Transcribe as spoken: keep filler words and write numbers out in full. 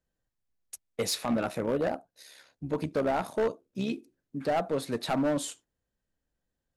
es fan de la cebolla, un poquito de ajo y ya pues le echamos